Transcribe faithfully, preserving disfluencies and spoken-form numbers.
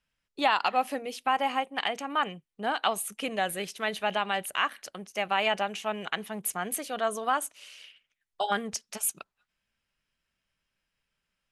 Ja, aber für mich war der halt 'n alter Mann, ne, aus Kindersicht. Ich meine, ich war damals acht und der war ja dann schon Anfang zwanzig oder so was. Und das w